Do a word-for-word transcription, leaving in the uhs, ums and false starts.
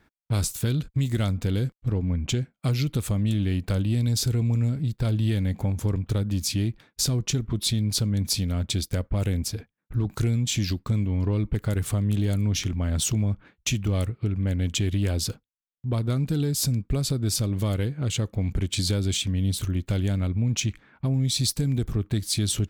Astfel, migrantele, românce, ajută familiile italiene să rămână italiene conform tradiției sau cel puțin să mențină aceste aparențe, lucrând și jucând un rol pe care familia nu și-l mai asumă, ci doar îl manageriază. Badantele sunt plasa de salvare, așa cum precizează și ministrul italian al muncii, a unui sistem de protecție socială